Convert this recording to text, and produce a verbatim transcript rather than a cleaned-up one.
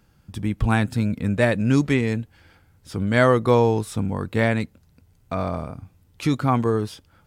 to be planting in that new bin some marigolds, some organic uh, cucumbers,